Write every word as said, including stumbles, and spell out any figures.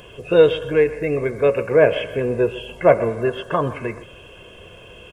The first great thing we've got to grasp in this struggle, this conflict,